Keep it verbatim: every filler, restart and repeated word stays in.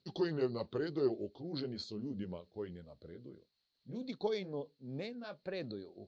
koji ne napreduju, okruženi su ljudima koji ne napreduju. Ljudi koji ne napreduju,